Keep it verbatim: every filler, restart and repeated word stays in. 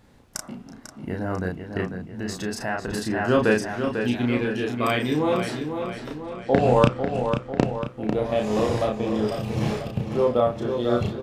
you know, that, you know, that, that this just happens just to your drill bits. You can either just buy new ones, or, or, or, you go ahead and load them up in your drill doctor here.